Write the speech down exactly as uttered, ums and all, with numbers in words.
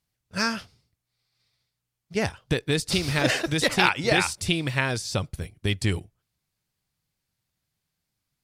Ah. Yeah. Th- this team has this yeah, team yeah. this team has something. They do.